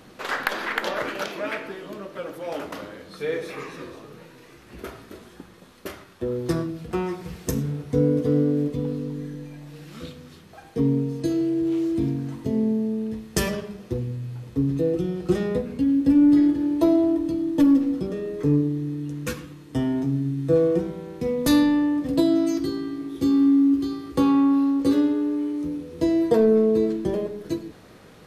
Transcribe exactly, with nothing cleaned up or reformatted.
Uno per volta. Sì, sì, sì.